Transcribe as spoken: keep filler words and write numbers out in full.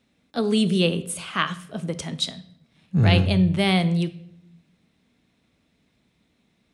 alleviates half of the tension, mm. right? And then you